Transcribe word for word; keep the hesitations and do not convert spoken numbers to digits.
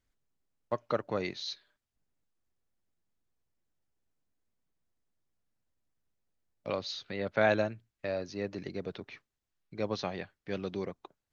فكر كويس. خلاص، هي فعلا يا زياد الإجابة طوكيو. إجابة صحيحة، يلا دورك.